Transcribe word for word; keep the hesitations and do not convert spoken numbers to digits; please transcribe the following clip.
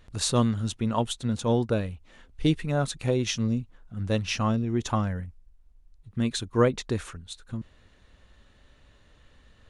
The sun has been obstinate all day, peeping out occasionally and then shyly retiring. It makes a great difference to come.